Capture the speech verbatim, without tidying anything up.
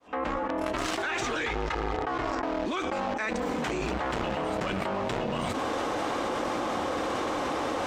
Ashley! Look at me!